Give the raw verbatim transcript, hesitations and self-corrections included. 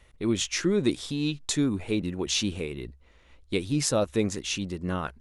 It was true that he, too, hated what she hated, yet he saw things that she did not.